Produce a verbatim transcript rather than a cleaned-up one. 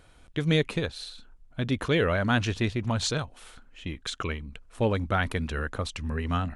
"Give me a kiss. I declare I am agitated myself," she exclaimed, falling back into her customary manner.